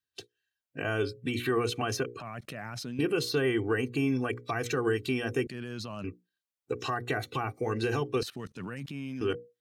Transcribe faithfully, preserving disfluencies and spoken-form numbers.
as Be Fearless Mindset Podcast and give us a ranking, like five-star ranking. I think it is on the podcast platforms. It helps us with the ranking.